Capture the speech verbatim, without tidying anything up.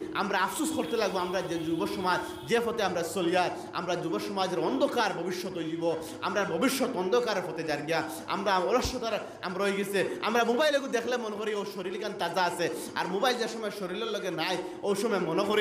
আমরা আফসোস করতে লাগবো আমরা যে যুব সমাজ যে পথে আমরা চলিয়া আমরা যুব সমাজের অন্ধকার ভবিষ্যৎ হইব আমরা ভবিষ্যৎ অন্ধকারের পথে যার গিয়া আমরা অলস্যতার আমরা হয়ে গেছে আমরা মোবাইলে দেখলে মনে করি ও শরীর কান তাজা আছে আর মোবাইল যে সময় শরীরের লগে নাই ওই সময় মনে করি